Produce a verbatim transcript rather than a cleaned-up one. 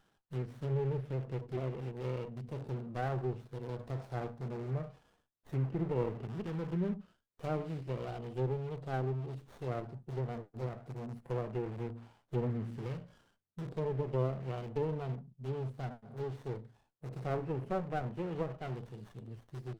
sınırlı sohbetler ve bir takım bazı işleri ortak sahipten olma kültürü de ortadadır ama bunun tercihle yani zorunlu talim ilişkisi vardır. Bu dönemde yaptırmamız kolay değil bu yeni nesile. Bu konuda da yani doğulan bir insan olsa vakit harcıyorsa bence uzaktan da çalışabilir.